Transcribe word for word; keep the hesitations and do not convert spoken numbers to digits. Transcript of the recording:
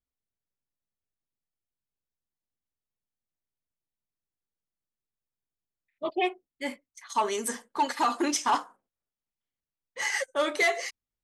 OK，对，好名字，公开红茶。OK，